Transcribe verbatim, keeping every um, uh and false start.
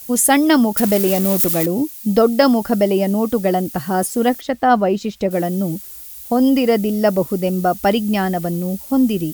ಸಣ್ಣ ಮುಖಬೆಲೆಯ ನೋಟುಗಳು ದೊಡ್ಡ ಮುಖಬೆಲೆಯ ನೋಟುಗಳಂತಹ ಸುರಕ್ಷತಾ ವೈಶಿಷ್ಟ್ಯಗಳನ್ನು ಹೊಂದಿರದಿಲ್ಲಬಹುದೆಂಬ ಪರಿಜ್ಞಾನವನ್ನು ಹೊಂದಿರಿ.